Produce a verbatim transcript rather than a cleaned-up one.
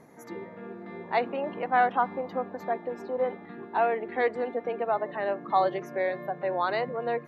student. I think if I were talking to a prospective student, I would encourage them to think about the kind of college experience that they wanted when they're